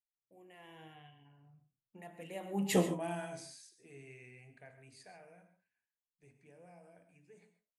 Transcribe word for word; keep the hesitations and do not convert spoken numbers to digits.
una, una pelea mucho más eh, encarnizada, despiadada y des